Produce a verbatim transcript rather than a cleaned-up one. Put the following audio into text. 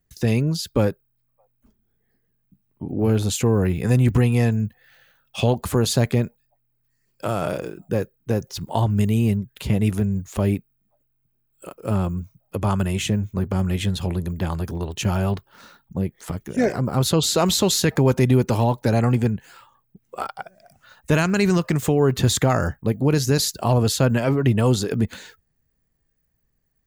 things, but where's the story? And then you bring in Hulk for a second, uh, that that's all mini and can't even fight um, Abomination. Like Abomination's holding him down like a little child. Like fuck, yeah. I'm I'm so I'm so sick of what they do with the Hulk that I don't even uh, that I'm not even looking forward to Scar. Like, what is this? All of a sudden, everybody knows it. I mean,